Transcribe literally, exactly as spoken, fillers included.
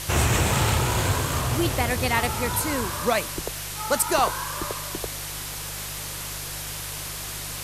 We'd better get out of here too. Right. Let's go.